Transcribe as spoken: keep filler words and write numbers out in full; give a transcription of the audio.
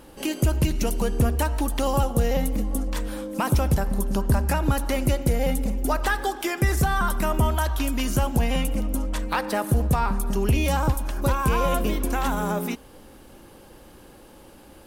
Kichwa kichwa kwetu atakutoa wenge, macho atakutoka kama tenge tenge. Watakukimbiza kama unakimbiza mwenge, acha fupa tulia wekenge.